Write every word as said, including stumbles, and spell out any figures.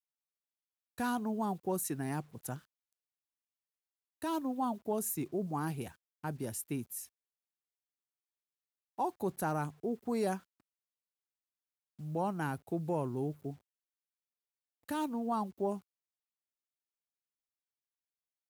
Kanụ Nwankwọ si na ya pụta. Kanụ Nwankwọ si Ụmụahịa, Abia steeti. Ọ kụtara ụkwụ ya mgbe ọ na-akụ bọọlụ ụkwụ. Kanụ Nwankwọ